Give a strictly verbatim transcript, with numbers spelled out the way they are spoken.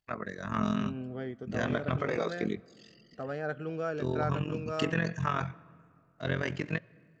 रखना पड़ेगा, हाँ। हम्म वही तो, ध्यान दवाइयाँ रखना रख लूंगा पड़ेगा मैं। उसके लिए। दवाइयाँ रख लूंगा, तो इलेक्ट्रा रख हम लूंगा। कितने, हाँ, अरे भाई कितने